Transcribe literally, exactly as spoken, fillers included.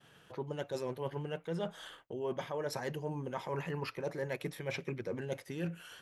مطلوب منك كذا وانت مطلوب منك كذا، وبحاول اساعدهم، بنحاول نحل المشكلات، لان اكيد في مشاكل بتقابلنا كتير.